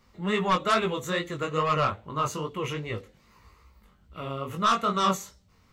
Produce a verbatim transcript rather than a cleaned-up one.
Мы ему отдали вот за эти договора. У нас его тоже нет. В НАТО нас